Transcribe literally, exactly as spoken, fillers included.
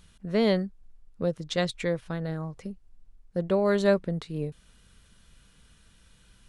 Then, with a gesture of finality, the door is open to you.